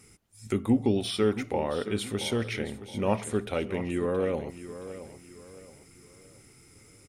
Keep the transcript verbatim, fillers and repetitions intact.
The Google search bar is for searching, not for typing U R L.